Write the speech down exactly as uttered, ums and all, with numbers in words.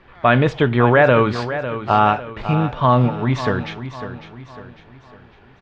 by Mister Guerretto's uh, Ping Pong Research.